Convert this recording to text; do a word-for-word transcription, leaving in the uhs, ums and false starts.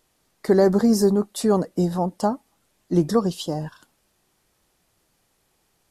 Que la brise nocturne éventa, les glorifièrent.